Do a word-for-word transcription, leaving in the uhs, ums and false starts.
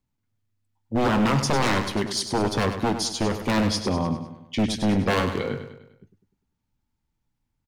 We are not allowed to export our goods to Afghanistan due to the embargo.